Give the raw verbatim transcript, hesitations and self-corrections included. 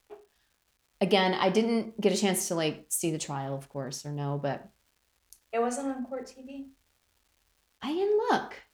Again, I didn't get a chance to like see the trial, of course, or no, but it wasn't on court T V. I didn't look.